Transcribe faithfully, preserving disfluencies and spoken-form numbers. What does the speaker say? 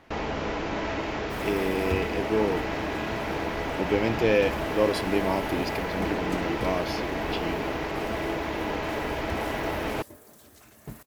E, e boh, ovviamente loro sono dei matti, rischiano sempre di non aiutarsi.